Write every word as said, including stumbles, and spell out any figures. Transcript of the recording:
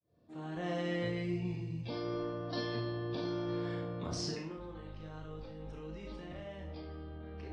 Farei, ma se non è chiaro dentro di te